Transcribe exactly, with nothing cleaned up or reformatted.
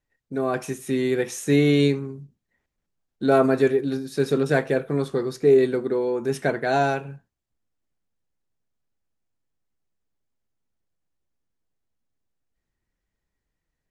No va a existir Steam. La mayoría, se solo se va a quedar con los juegos que logró descargar.